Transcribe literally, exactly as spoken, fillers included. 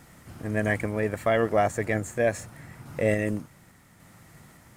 and then I can lay the fiberglass against this, and